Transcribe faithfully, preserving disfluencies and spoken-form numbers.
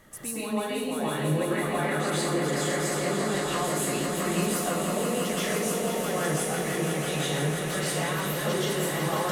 S B one eighty-one would require personal districts to implement policy for use of only traceable forms of communication for staff, coaches, and volunteers.